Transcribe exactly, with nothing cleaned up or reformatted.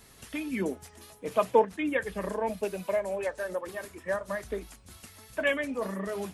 esta tortilla que se rompe temprano hoy acá en la mañana y que se arma este tremendo revoltillo.